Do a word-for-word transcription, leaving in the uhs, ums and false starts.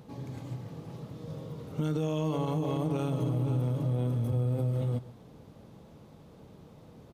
ندارد.